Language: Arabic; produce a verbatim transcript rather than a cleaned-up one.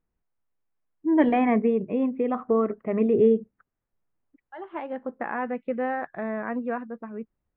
الحمد لله يا نادين، ايه انتي؟ ايه الاخبار؟ بتعملي ايه؟ ولا حاجة، كنت قاعدة كده. آه، عندي واحدة صاحبتي